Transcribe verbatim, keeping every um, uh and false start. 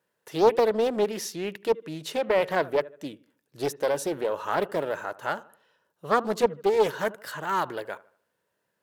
Theatre में मेरी seat के पीछे बैठा व्यक्ति जिस तरह से व्यवहार कर रहा था, वह मुझे बेहद खराब लगा।